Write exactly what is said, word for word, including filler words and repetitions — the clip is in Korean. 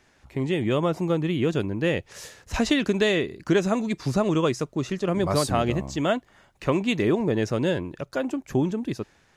굉장히 위험한 순간들이 이어졌는데 사실 근데 그래서 한국이 부상 우려가 있었고 실제로 한 명 부상을 당하긴 했지만 경기 내용 면에서는 약간 좀 좋은 점도 있었죠.